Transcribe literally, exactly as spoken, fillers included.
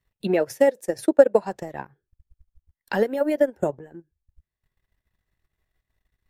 i miał serce superbohatera. Ale miał jeden problem.